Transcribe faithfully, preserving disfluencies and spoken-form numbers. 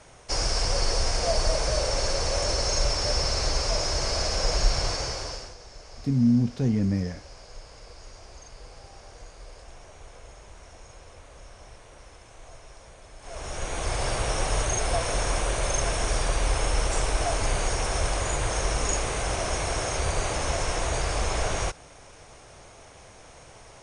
Yumurta yemeye.